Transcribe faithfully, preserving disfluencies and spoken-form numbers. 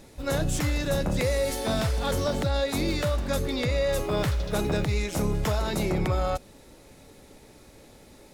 Чародейка, а глаза ее как небо, когда вижу, понимаю.